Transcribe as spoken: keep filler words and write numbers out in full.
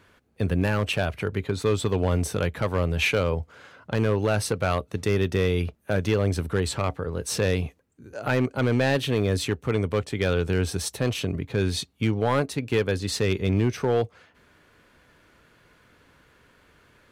in the Now chapter, because those are the ones that I cover on the show. I know less about the day-to-day uh, dealings of Grace Hopper, let's say. I'm, I'm imagining as you're putting the book together, there's this tension because you want to give, as you say, a neutral